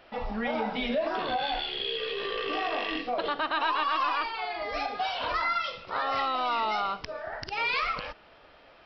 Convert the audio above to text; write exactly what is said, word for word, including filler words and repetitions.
Three and D, listen. Yeah. Sorry.